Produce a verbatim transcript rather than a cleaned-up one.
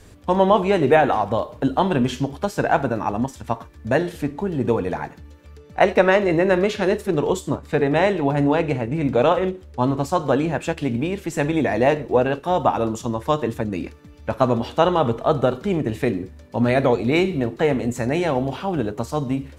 هم مافيا لبيع الأعضاء. الأمر مش مقتصر أبدا على مصر فقط بل في كل دول العالم. قال كمان إننا مش هندفن رؤوسنا في رمال وهنواجه هذه الجرائم وهنتصدى ليها بشكل كبير في سبيل العلاج والرقابة على المصنفات الفنية، رقابة محترمة بتقدر قيمة الفيلم وما يدعو إليه من قيم إنسانية ومحاولة للتصدي